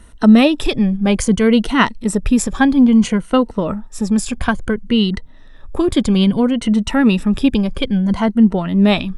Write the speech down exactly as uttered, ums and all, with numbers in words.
A May kitten makes a dirty cat is a piece of Huntingdonshire folklore, says Mister Cuthbert Bede, quoted to me in order to deter me from keeping a kitten that had been born in May.